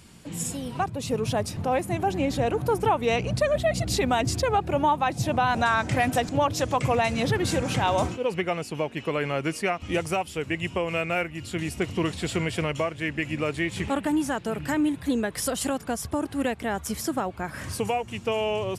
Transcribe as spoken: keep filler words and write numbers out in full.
Warto się ruszać, to jest najważniejsze. Ruch to zdrowie i czegoś trzeba się trzymać. Trzeba promować, trzeba nakręcać młodsze pokolenie, żeby się ruszało. Rozbiegane Suwałki, kolejna edycja. Jak zawsze biegi pełne energii, czyli z tych, których cieszymy się najbardziej, biegi dla dzieci. Organizator Kamil Klimek z Ośrodka Sportu i Rekreacji w Suwałkach. Suwałki to